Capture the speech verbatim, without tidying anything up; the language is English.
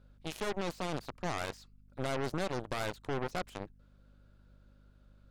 He showed no sign of surprise, and I was nettled by his cool reception.